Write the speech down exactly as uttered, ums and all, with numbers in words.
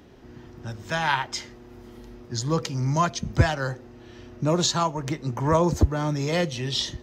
Now that is looking much better. Notice how we're getting growth around the edges.